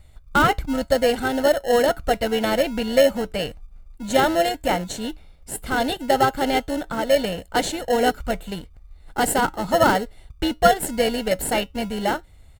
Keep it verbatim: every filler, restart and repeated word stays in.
आठ मृतदेहांवर ओळख पटविणारे बिल्ले होते, ज्यामुळे त्यांची स्थानिक दवाखान्यातून आलेले अशी ओळख पटली, असा अहवाल पीपल्स डेली वेबसाईटने दिला,